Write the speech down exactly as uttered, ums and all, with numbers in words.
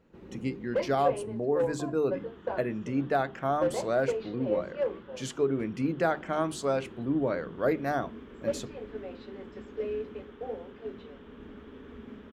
to get your jobs more visibility at Indeed.com slash Blue Wire. Just go to Indeed.com slash Blue Wire right now and support. Information is displayed in all pages.